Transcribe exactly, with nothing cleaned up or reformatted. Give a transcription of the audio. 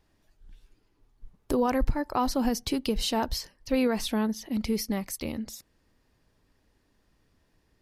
The water park also has two gift shops, three restaurants, and two snack stands.